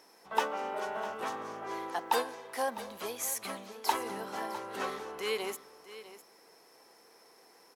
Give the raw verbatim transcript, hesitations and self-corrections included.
Un peu comme une vieille sculpture.